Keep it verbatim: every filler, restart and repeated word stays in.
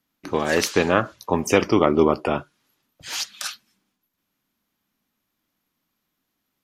Publikoa ez dena kontzertu galdu bat da.